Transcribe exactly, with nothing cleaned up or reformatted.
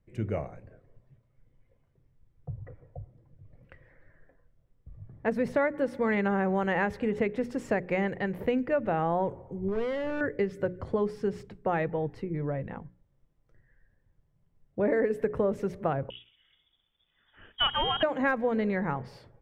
to God. As we start this morning, I want to ask you to take just a second and think about where is the closest Bible to you right now? Where is the closest Bible? You don't have one in your house.